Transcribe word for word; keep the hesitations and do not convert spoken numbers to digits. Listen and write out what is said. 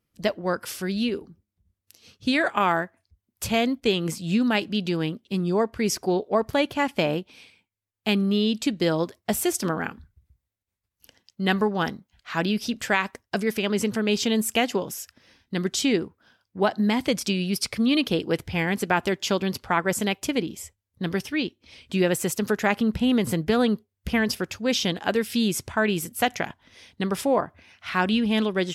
that work for you. Here are ten things you might be doing in your preschool or play cafe and need to build a system around. Number one, how do you keep track of your family's information and schedules? Number two, what methods do you use to communicate with parents about their children's progress and activities? Number three, do you have a system for tracking payments and billing parents for tuition, other fees, parties, et cetera? Number four, how do you handle reg-